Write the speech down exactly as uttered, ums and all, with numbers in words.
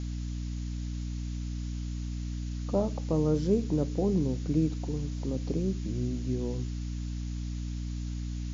как положить напольную плитку смотреть видео